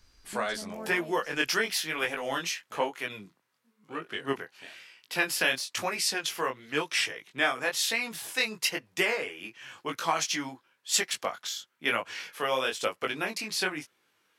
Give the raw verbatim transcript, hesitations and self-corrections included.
fries and the They were. And the drinks, you know, they had orange, Coke, and root beer. Root beer. Yeah. ten cents, twenty cents for a milkshake. Now, that same thing today would cost you six bucks, you know, for all that stuff. But in nineteen seventy,